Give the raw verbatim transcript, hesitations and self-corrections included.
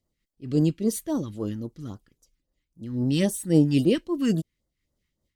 ибо не пристало воину плакать. Неуместно и нелепо выглядит